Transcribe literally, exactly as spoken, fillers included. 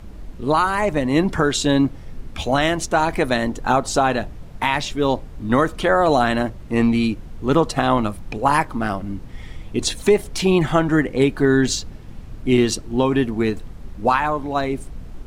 live and in-person Plan Stock event outside of Asheville, North Carolina, in the little town of Black Mountain. It's fifteen hundred acres, is loaded with wildlife,